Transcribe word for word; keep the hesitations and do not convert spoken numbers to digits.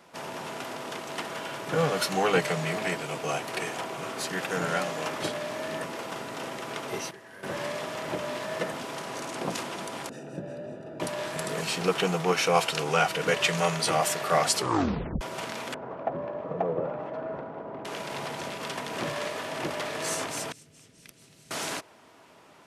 Oh, it looks more like a muley than a blacktail. It's your turn around once. Yeah, she looked in the bush off to the left. I bet your mum's off across the room. On the left.